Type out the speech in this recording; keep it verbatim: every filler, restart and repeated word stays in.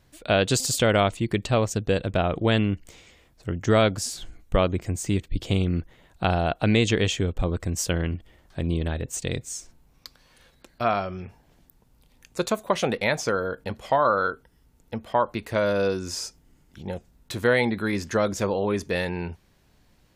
Uh, just to start off, you could tell us a bit about when sort of drugs, broadly conceived, became uh, a major issue of public concern in the United States. Um, it's a tough question to answer, in part, in part because, you know, to varying degrees, drugs have always been